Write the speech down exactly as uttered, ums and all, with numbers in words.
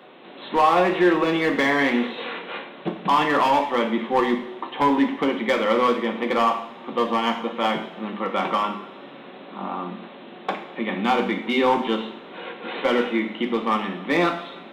Slide your linear bearings on your all thread before you totally put it together. Otherwise, you're going to take it off, put those on after the fact, and then put it back on. Um, again, not a big deal, just it's better if you keep those on in advance.